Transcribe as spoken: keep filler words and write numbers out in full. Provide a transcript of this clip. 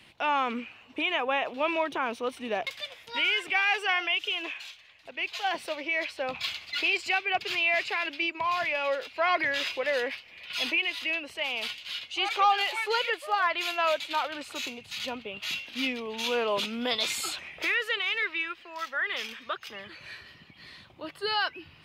um, Peanut wet one more time, so let's do that. These guys are making a big fuss over here, so he's jumping up in the air trying to beat Mario or Frogger, whatever, and Peanut's doing the same. She's calling it slip and slide, even though it's not really slipping, it's jumping. You little menace. Here's an interview for Vernon Buckner. What's up?